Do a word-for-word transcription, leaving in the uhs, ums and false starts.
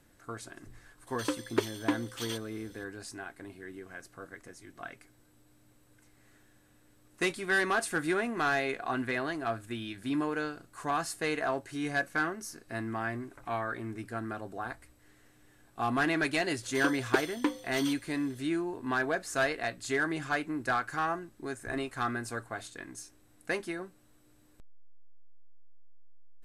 person. Of course, you can hear them clearly. They're just not going to hear you as perfect as you'd like. Thank you very much for viewing my unveiling of the V-Moda Crossfade L P headphones, and mine are in the gunmetal black. Uh, my name again is Jeremy Hyden, and you can view my website at jeremy hyden dot com with any comments or questions. Thank you.